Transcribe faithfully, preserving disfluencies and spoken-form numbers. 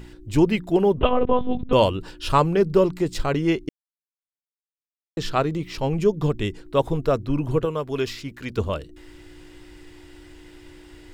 যদি কোনো দল সামনের দলকে ছাড়িয়ে শারীরিক সংযোগ ঘটে, তখন তা দুর্ঘটনা বলে স্বীকৃত হয়।